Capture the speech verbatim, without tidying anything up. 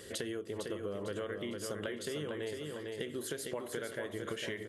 चाहिए होती है, मतलब मेजॉरिटी सनलाइट चाहिए, उन्हें एक दूसरे स्पॉट पे रखा है जिनको शेड